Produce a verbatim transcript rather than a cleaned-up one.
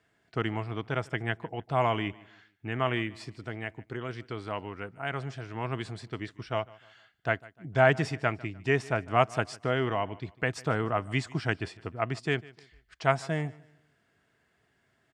ktorí možno doteraz tak nejako otálali, nemali si to tak nejakú príležitosť, alebo že aj rozmýšľaš, že možno by som si to vyskúšal, tak dajte si tam tých desať, dvadsať, sto eur alebo tých päťsto eur a vyskúšajte si to, aby ste v čase